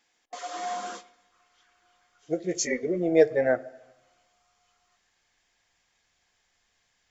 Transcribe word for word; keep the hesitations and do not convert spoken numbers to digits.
Выключи игру немедленно.